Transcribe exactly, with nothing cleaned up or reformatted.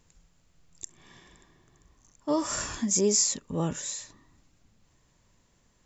oh this wars